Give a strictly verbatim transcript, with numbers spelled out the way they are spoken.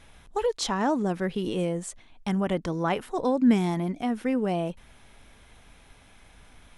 What a child lover he is, and what a delightful old man in every way.